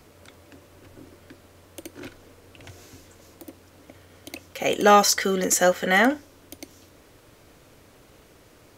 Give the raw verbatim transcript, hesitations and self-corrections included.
Okay, last coolant cell for now.